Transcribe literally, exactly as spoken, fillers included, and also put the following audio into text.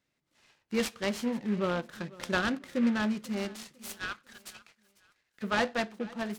Wir sprechen über Clankriminalität, Islamkritik, Gewalt bei Pro-Palästina